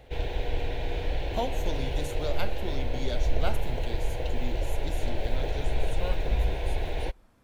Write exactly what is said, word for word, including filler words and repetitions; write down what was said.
Hopefully this will actually be a lasting case to this issue and not just a starting fix.